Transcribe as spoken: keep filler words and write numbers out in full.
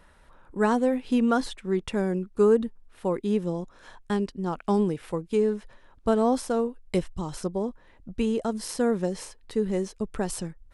Rather, he must return good for evil, and not only forgive, but also, if possible, be of service to his oppressor.